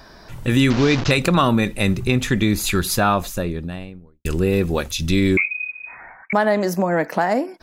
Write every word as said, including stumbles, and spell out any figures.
If you would, take a moment and introduce yourself, say your name, where you live, what you do. My name is Moira Clay.